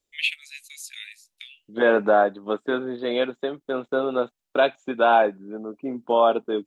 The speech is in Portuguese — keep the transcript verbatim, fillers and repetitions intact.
mexer nas redes sociais. Então... Verdade. Vocês, engenheiros, sempre pensando nas praticidades e no que importa e o